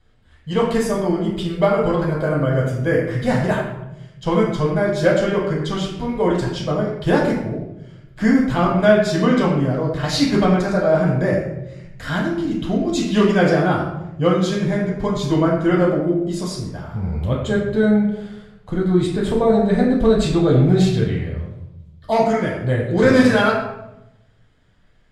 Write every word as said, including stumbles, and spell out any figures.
이렇게 써놓으니 빈방을 걸어 다녔다는 말 같은데 그게 아니라 저는 전날 지하철역 근처 십 분 거리 자취방을 계약했고 그 다음날 짐을 정리하러 다시 그 방을 찾아가야 하는데 가는 길이 도무지 기억이 나지 않아 연신 핸드폰 지도만 들여다보고 있었습니다. 음, 어쨌든 그래도 이십 대 초반인데 핸드폰에 지도가 있는 시절이에요. 어 그러네. 네, 오래되진 않아?